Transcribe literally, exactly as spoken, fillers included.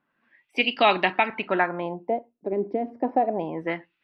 Si ricorda particolarmente Francesca Farnese.